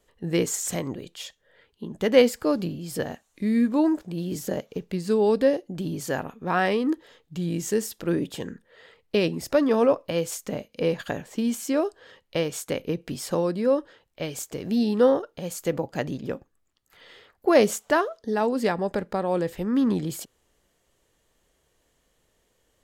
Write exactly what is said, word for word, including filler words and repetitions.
this sandwich. In tedesco diese Übung, diese Episode, dieser Wein, dieses Brötchen. E in spagnolo este ejercicio, este episodio, este vino, este bocadillo. Questa la usiamo per parole femminili